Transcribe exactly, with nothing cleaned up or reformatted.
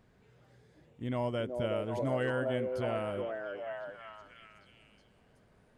You know that uh, there's no arrogant uh,